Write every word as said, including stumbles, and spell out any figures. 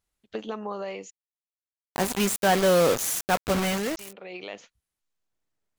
pues la moda es ¿Has visto a los japoneses? sin reglas.